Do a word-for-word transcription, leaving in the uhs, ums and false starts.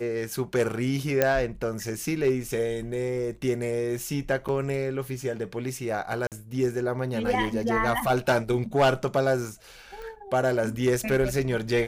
eh, súper rígida, entonces sí le dicen, eh, tiene cita con el oficial de policía a las diez de la mañana ya, y ella ya. llega faltando un cuarto para las, para las diez, pero el señor llega